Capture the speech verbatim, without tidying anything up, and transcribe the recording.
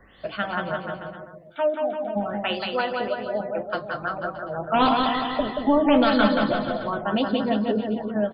ทางเราให้ทุกคนไปช่วยคุณโอ๊คด้วยความสามารถของเราแล้วก็ติดพูดไปมาคำสั่งของเราจะไม่คิดเงินเพิ่ม